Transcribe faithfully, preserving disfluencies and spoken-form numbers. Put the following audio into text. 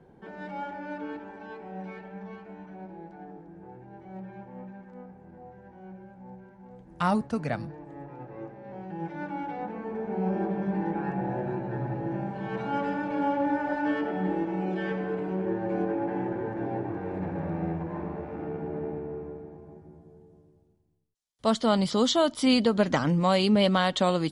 Autogram. Poštovani slušalci, dobar dan. Moje ime je Maja Čolović